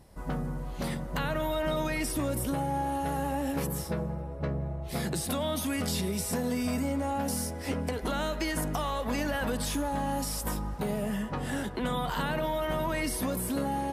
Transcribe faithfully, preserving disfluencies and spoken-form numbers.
I don't wanna waste what's left. The storms we chase are leading us, and love is all we'll ever trust. Yeah, no, I don't wanna waste what's left.